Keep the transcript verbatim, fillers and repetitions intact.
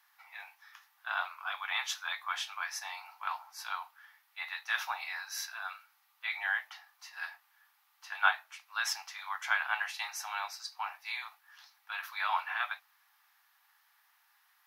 And um, I would answer that question by saying, well, so it, it definitely is um, ignorant to to not listen to or try to understand someone else's point of view. But if we all inhabit